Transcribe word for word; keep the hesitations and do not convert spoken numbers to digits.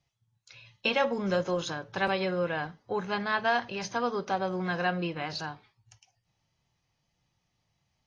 Era bondadosa, treballadora, ordenada i estava dotada d'una gran vivesa.